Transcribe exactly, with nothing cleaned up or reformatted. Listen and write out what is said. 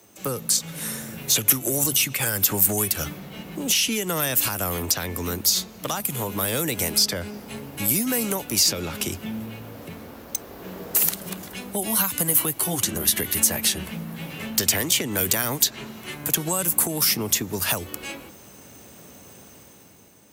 books, so do all that you can to avoid her. She and I have had our entanglements, but I can hold my own against her. You may not be so lucky. What will happen if we're caught in the restricted section? Detention, no doubt, but a word of caution or two will help.